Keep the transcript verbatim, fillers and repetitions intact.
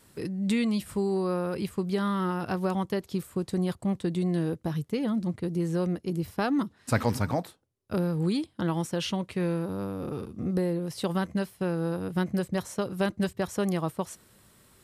D'une, il faut, euh, il faut bien avoir en tête qu'il faut tenir compte d'une parité, hein, donc des hommes et des femmes. cinquante cinquante euh, Oui, alors en sachant que euh, ben, sur vingt-neuf, euh, vingt-neuf, perso- vingt-neuf personnes, il y aura forcément